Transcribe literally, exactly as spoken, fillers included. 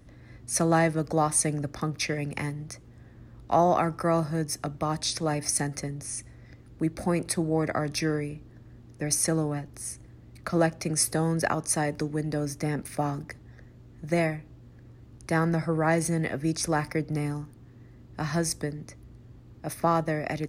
saliva glossing the puncturing end. All our girlhood's a botched life sentence. We point toward our jury, their silhouettes, collecting stones outside the window's damp fog. There, down the horizon of each lacquered nail, a husband, a father at its